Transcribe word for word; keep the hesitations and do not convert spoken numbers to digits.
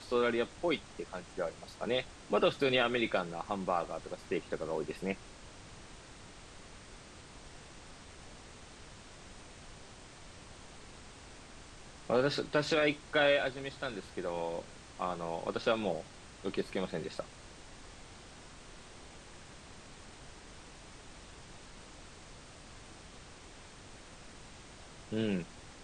ストラリアっぽいって感じではありましたね。また普通にアメリカンなハンバーガーとかステーキとかが多いですね。私、私は一回味見したんですけど、あの、私はもう受け付けませんでした。うん。